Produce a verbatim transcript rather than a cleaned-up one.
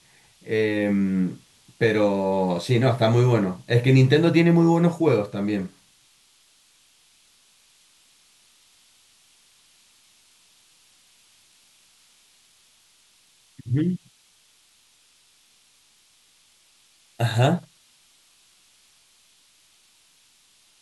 Em, pero sí, no, está muy bueno. Es que Nintendo tiene muy buenos juegos también. Ujú. Ajá.